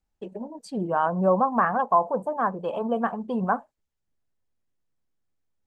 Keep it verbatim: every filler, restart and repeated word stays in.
Chị cũng chỉ ờ, nhớ mang máng là có cuốn sách nào thì để em lên mạng em tìm á.